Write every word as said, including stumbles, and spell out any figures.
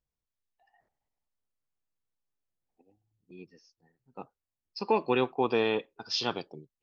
いいですね。なんか、そこはご旅行で、なんか調べてみて。